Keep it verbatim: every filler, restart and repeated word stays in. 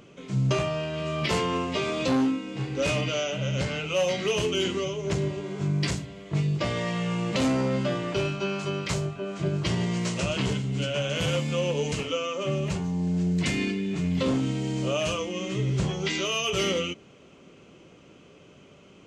Down that long, lonely road, I didn't have no love. I was all alone.